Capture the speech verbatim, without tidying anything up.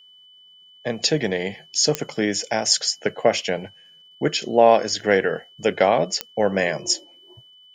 Antigone, Sophocles asks the question, which law is greater, the gods' or man's?